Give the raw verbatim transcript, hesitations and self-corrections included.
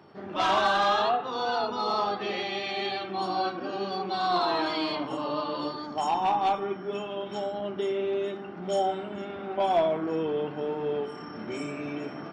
বাপ মোদের মধুময় হোক, স্বর্গ মোদের মঙ্গল হোক।